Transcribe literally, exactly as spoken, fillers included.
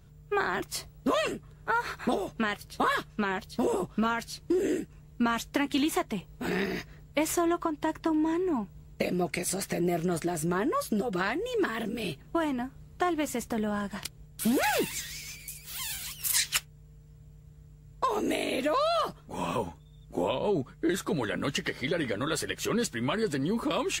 Marge. Oh, Marge. Marge. Marge. Marge, tranquilízate. Es solo contacto humano. Temo que sostenernos las manos no va a animarme. Bueno, tal vez esto lo haga. ¡Homero! ¡Wow! ¡Wow! Es como la noche que Hillary ganó las elecciones primarias de New Hampshire.